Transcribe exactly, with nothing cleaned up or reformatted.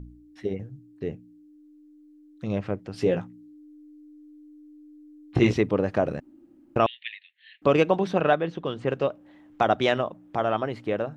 Sí, sí, en efecto, sí era. Sí, sí, por descarte. ¿Por qué compuso Ravel su concierto para piano para la mano izquierda?